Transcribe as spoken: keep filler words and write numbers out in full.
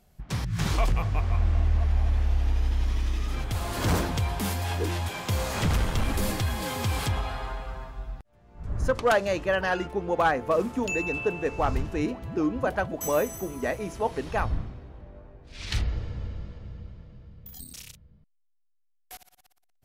Subscribe ngay Garena Liên Quân Mobile và ấn chuông để nhận tin về quà miễn phí, tướng và trang phục mới cùng giải eSports đỉnh cao.